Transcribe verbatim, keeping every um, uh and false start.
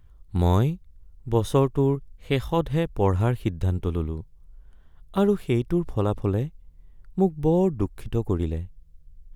মই বছৰটোৰ শেষতহে পঢ়াৰ সিদ্ধান্ত ল'লো আৰু সেইটোৰ ফলাফলে মোক বৰ দুঃখিত কৰিলে।